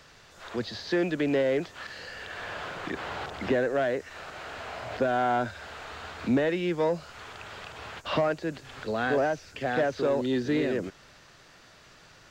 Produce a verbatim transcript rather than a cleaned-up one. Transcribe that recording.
which is soon to be named, get it right, the Medieval Haunted Glass, Glass Castle, Castle Museum. Museum.